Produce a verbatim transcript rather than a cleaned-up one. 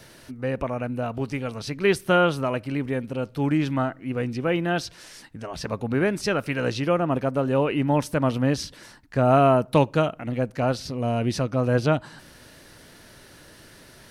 Bé, parlarem de botigues de ciclistes, de l'equilibri entre turisme i veïns i veïnes, i de la seva convivència, de Fira de Girona, Mercat del Lleó i molts temes més que toca, en aquest cas, la vicealcaldessa